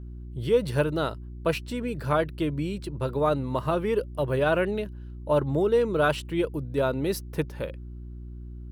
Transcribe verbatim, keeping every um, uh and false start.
ये झरना पश्चिमी घाट के बीच भगवान महावीर अभयारण्य और मोलेम राष्ट्रीय उद्यान में स्थित है।